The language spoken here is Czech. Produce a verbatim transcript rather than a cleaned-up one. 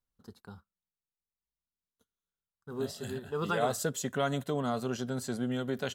teďka. Nebo, jestli, nebo já se přikláním k tomu názoru, že ten S I S by měl být až